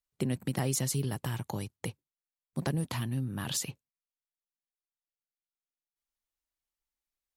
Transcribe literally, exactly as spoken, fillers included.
miettinyt, mitä isä sillä tarkoitti, mutta nyt hän ymmärsi.